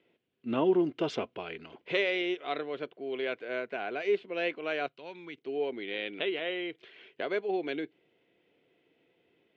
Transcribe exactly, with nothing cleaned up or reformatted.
Naurun tasapaino. Hei, arvoisat kuulijat, täällä Ismo Leikola ja Tommi Tuominen. Hei hei! Ja me puhumme nyt